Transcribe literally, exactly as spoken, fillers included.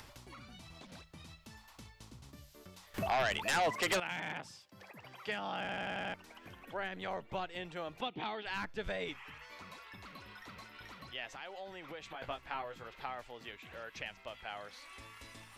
Alrighty, now let's kick his ass! Kill him! Ram your butt into him. Butt powers activate! Yes, I only wish my butt powers were as powerful as Yoshi, or Champ's butt powers.